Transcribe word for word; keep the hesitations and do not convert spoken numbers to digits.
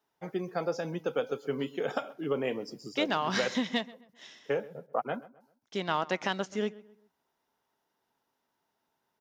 bin, kann das ein Mitarbeiter für mich äh, übernehmen sozusagen. Genau. Okay, spannend. Genau, der kann das direkt